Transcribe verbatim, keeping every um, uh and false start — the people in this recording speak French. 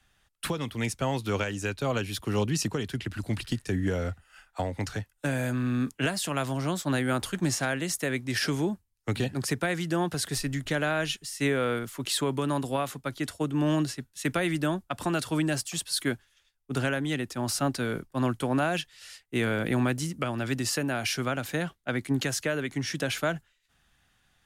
Toi, dans ton expérience de réalisateur là jusqu'à aujourd'hui, c'est quoi les trucs les plus compliqués que tu as eu à, à rencontrer ? euh, Là, sur La Vengeance, on a eu un truc, mais ça allait, c'était avec des chevaux. Okay. Donc c'est pas évident parce que c'est du calage, c'est euh, faut qu'il soit au bon endroit, faut pas qu'il y ait trop de monde, c'est c'est pas évident. Après on a trouvé une astuce parce que Audrey Lamy, elle était enceinte euh, pendant le tournage et euh, et on m'a dit bah on avait des scènes à cheval à faire avec une cascade, avec une chute à cheval.